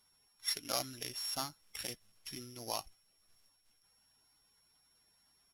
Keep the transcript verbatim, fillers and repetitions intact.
se nomment les Saint-Crétunois.